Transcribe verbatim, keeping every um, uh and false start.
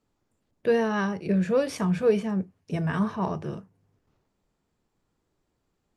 对啊，有时候享受一下也蛮好的。